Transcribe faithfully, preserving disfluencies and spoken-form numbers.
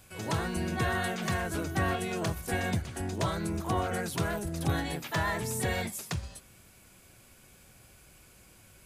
One dime has a value of ten. One quarter's worth twenty-five cents.